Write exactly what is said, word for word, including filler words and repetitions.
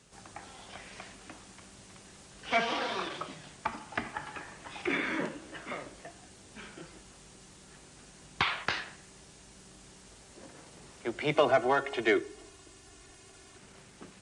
You people have work to do.